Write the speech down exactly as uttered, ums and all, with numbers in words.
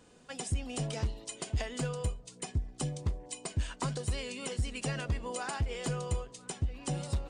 When you see me, girl, hello. Want to say you, they see the kind of people I they roll.